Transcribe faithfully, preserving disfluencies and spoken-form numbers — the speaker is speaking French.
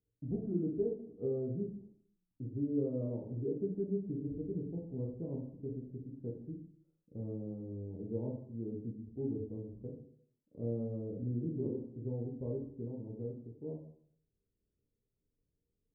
Boucle le P E P, euh, juste, j'ai euh, alors, j'ai quelques news que je vais traiter, mais je pense qu'on va se faire un petit café critique d'actu. Euh, on verra si euh, t'es dispo, bah, je t'inviterai. Euh, mais juste, j'ai Go. j'ai envie de parler, puisque là on est en direct ce soir.